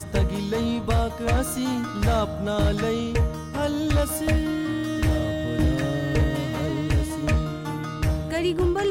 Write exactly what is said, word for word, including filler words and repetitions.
تگیلی باکاسی لاپنا لی هلسی